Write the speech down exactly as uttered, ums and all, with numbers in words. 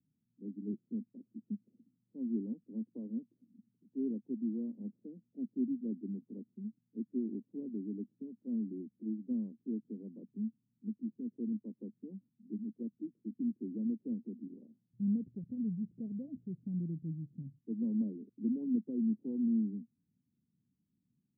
Régulation pacifique, sans violence, transparente, que la Côte d'Ivoire enfin consolide la démocratie et qu'au soir des élections, quand le président sera battu, nous puissions faire une passation démocratique, ce qui ne s'est jamais fait en Côte d'Ivoire. On note pourtant des discordances au sein de l'opposition. C'est normal. Le monde n'est pas uniforme ni